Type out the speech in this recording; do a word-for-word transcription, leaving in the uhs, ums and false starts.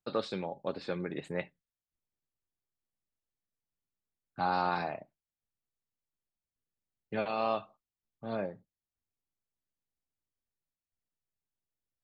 だとしても私は無理ですね。はい。いやー、はい。